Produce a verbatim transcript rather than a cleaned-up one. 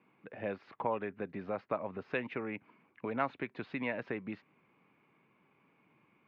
has called it the disaster of the century. We now speak to senior S A B C